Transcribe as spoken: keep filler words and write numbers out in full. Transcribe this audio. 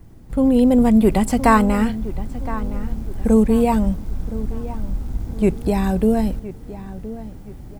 พรุ่งนี้เป็นวันหยุดราชการนะรู้หรือยังหยุดยาวด้วยหยุดยาวด้วย